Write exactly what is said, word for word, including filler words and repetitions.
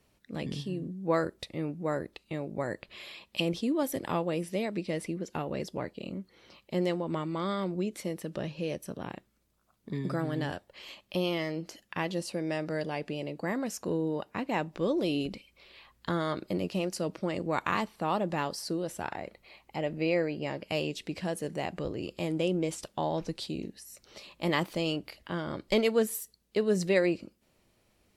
Like mm-hmm. he worked and worked and worked, and he wasn't always there because he was always working. And then with my mom, we tend to butt heads a lot mm-hmm. growing up. And I just remember like being in grammar school, I got bullied. Um, and it came to a point where I thought about suicide at a very young age because of that bully, and they missed all the cues. And I think, um, and it was, it was very